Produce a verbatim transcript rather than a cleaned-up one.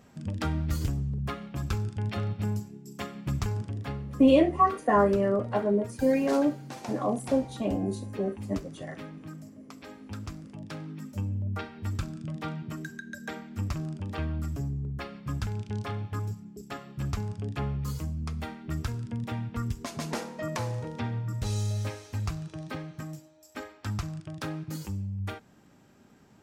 The impact value of a material can also change with temperature.